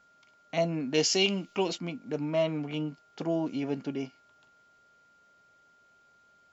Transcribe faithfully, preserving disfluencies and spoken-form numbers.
And the saying clothes make the man ring true even today.